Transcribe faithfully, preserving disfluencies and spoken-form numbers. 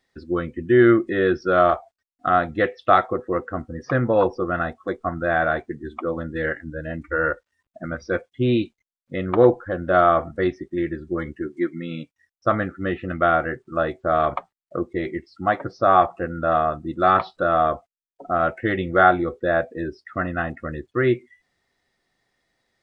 is going to do is uh, uh, get stock code for a company symbol. So when I click on that, I could just go in there and then enter M S F T, invoke, and uh, basically it is going to give me some information about it, like uh, okay, it's Microsoft, and uh, the last uh, uh, trading value of that is twenty-nine twenty-three.